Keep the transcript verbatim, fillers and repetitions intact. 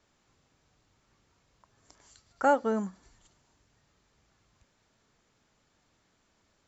карым